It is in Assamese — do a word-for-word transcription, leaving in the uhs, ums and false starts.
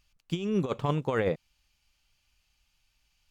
কিং গঠন কৰে।